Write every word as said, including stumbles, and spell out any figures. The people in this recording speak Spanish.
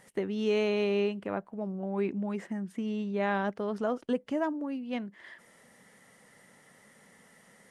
esté bien, que va como muy, muy sencilla a todos lados, le queda muy bien.